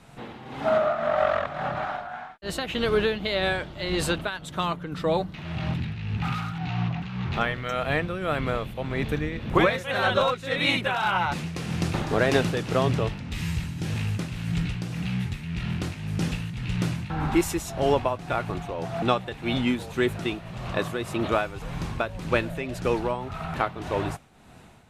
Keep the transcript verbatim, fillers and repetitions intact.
The section that we're doing here is advanced car control. I'm uh, Andrew, I'm uh, from Italy. Questa è la dolce vita! Moreno, sei pronto? This is all about car control. Not that we use drifting as racing drivers, but when things go wrong, car control is